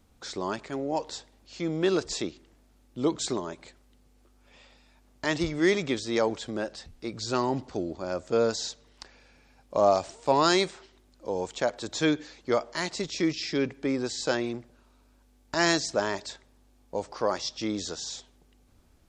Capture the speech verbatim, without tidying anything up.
looks like and what humility looks like. And he really gives the ultimate example. Uh, verse uh, five of chapter two, your attitude should be the same as that of Christ Jesus.